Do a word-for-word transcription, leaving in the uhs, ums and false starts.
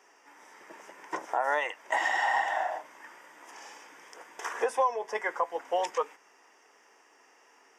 Alright. This one will take a couple of pulls, but